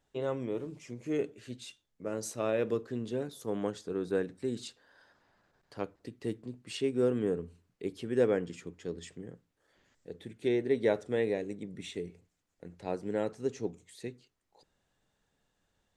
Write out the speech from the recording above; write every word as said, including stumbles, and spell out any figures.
İnanmıyorum çünkü hiç ben sahaya bakınca son maçlar özellikle hiç taktik teknik bir şey görmüyorum. Ekibi de bence çok çalışmıyor. Ya, Türkiye'ye direkt yatmaya geldi gibi bir şey. Yani tazminatı da çok yüksek.